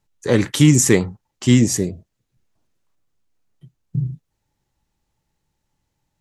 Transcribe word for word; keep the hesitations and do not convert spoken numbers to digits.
El quince, quince.